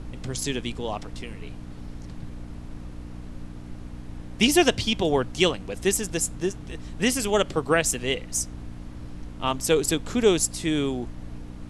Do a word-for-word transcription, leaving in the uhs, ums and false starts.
in pursuit of equal opportunity. These are the people we're dealing with. This is this this this is what a progressive is. Um, so so kudos to